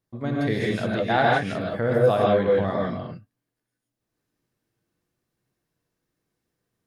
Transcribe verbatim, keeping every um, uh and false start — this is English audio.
Augmentation of the action of parathyroid hormone.